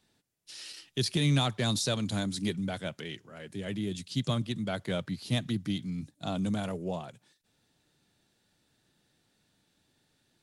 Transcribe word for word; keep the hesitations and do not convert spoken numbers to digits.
It's getting knocked down seven times and getting back up eight, right? The idea is you keep on getting back up. You can't be beaten uh, no matter what.